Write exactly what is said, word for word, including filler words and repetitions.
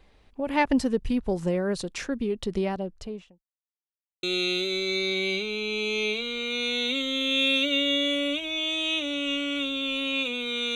What happened to the people there is a tribute to the adaptation.